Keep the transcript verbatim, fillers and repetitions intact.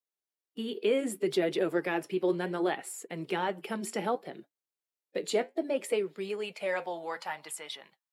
He is the judge over God's people nonetheless, and God comes to help him. But Jephthah makes a really terrible wartime decision.